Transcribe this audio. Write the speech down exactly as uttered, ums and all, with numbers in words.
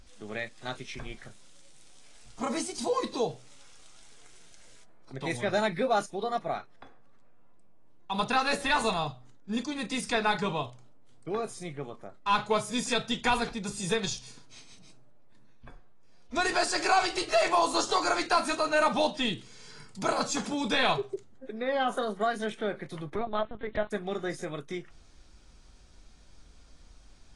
Добре, натичи Прави си твоето! Ами те иска да е на гъба, аз какво да направя? Ама трябва да е срязана! Никой не ти иска една гъба! Това да сни гъбата. Ако сни си, а ти казах ти да си вземеш. Нали беше Gravity Table? Защо гравитацията не работи? Братче по удея! Не, аз разбрах защо е. Като допра масата и как се мърда и се върти.